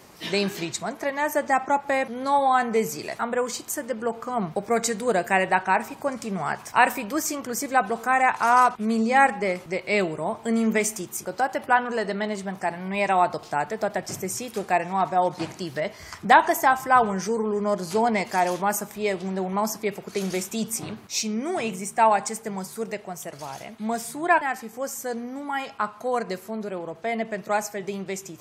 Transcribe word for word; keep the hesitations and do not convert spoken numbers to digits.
de infringement trenează de aproape nouă ani de zile. Am reușit să deblocăm o procedură care, dacă ar fi continuat, ar fi dus inclusiv la blocarea a miliarde de euro în investiții. Că toate planurile de management care nu erau adoptate, toate aceste situri care nu aveau obiective, dacă se aflau în jurul unor zone care urma să fie, unde urmau să fie făcute investiții și nu existau aceste măsuri de conservare, măsura ar fi fost să nu mai acorde fonduri europene pentru astfel de investiții.